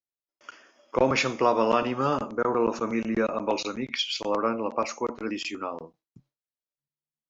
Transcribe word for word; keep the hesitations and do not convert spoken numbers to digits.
Com eixamplava l'ànima veure la família amb els amics celebrant la Pasqua tradicional.